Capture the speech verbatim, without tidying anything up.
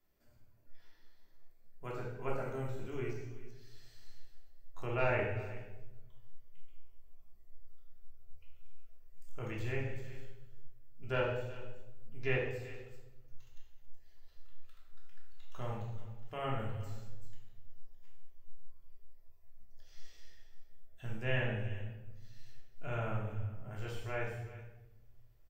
what, I, what I'm going to do is collide obj that get component and then um, I just write